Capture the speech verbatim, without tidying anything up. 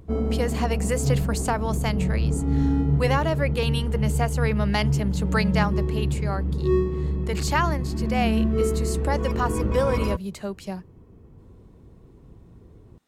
Utopias have existed for several centuries, without ever gaining the necessary momentum to bring down the patriarchy. The challenge today is to spread the possibility of utopia.